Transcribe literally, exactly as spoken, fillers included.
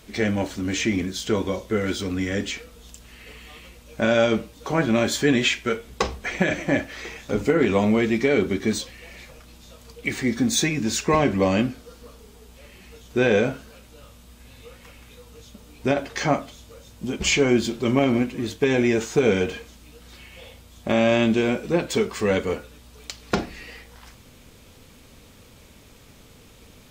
It came off the machine, it's still got burrs on the edge. Uh, quite a nice finish, but a very long way to go, because if you can see the scribe line there, that cut that shows at the moment is barely a third, and uh, that took forever.